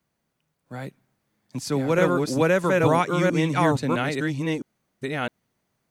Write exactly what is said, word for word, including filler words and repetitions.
Right? And so yeah, whatever whatever brought you in here tonight,